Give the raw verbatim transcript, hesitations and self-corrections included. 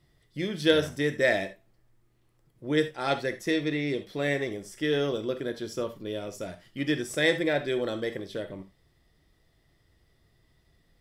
You just yeah. did that with objectivity and planning and skill and looking at yourself from the outside. You did the same thing I do when I'm making a track. I'm